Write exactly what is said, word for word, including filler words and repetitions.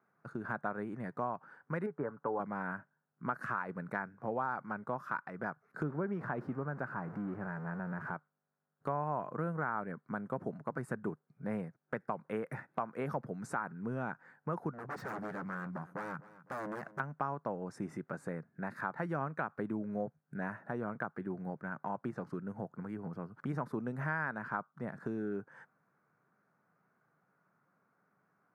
ก็คือฮาตาริเนี่ยก็ไม่ได้เตรียมตัวมามาขายเหมือนกันเพราะว่ามันก็ขายแบบคือไม่มีใครคิดว่ามันจะขายดีขนาดนั้นนะครับก็เรื่องราวเนี่ยมันก็ผมก็ไปสะดุดเนี่ยเป็นต่อมเอต่อมเอของผมสั่นเมื่อเมื่อคุณผู้ชมวิรามานบอกว่าตอนนี้ตั้งเป้าโต สี่สิบเปอร์เซ็นต์ นะครับถ้าย้อนกลับไปดูงบนะถ้าย้อนกลับไปดูงบนะอ๋อปีสองพันสิบหกเมื่อกี้ผมปีสองพันสิบห้านะครับเนี่ยคือ